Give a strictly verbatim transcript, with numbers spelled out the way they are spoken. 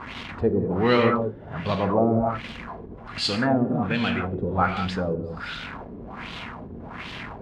take over the world, and blah, blah, blah. So now they might be able to lock themselves